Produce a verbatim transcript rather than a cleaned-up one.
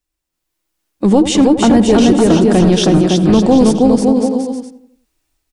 В общем, в общем она держится, конечно, конечно, но голос, голос, голос.